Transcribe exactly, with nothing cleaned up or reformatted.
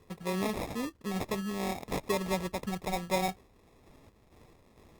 z wolności, następnie stwierdza, że tak naprawdę